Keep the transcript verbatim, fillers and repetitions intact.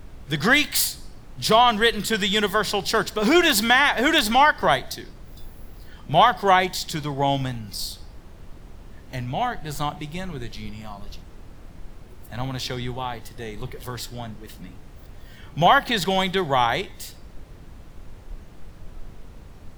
The Greeks, John written to the universal church. But who does, Ma- who does Mark write to? Mark writes to the Romans. And Mark does not begin with a genealogy. And I want to show you why today. Look at verse one with me. Mark is going to write